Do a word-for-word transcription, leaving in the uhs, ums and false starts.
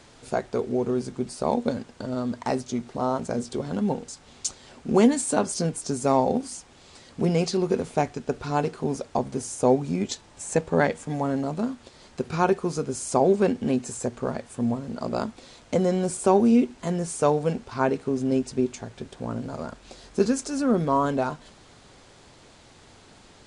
the fact that water is a good solvent, um, as do plants, as do animals. When a substance dissolves, we need to look at the fact that the particles of the solute separate from one another, the particles of the solvent need to separate from one another, and then the solute and the solvent particles need to be attracted to one another. So just as a reminder,